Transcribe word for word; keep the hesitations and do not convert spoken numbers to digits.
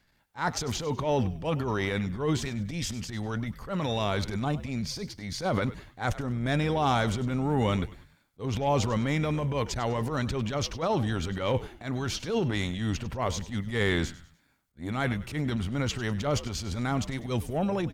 Acts of so-called buggery and gross indecency were decriminalized in nineteen sixty-seven after many lives have been ruined. Those laws remained on the books, however, until just twelve years ago, and were still being used to prosecute gays. The United Kingdom's Ministry of Justice has announced it will formally